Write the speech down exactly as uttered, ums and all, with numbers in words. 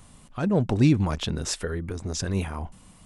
I don't believe much in this fairy business anyhow.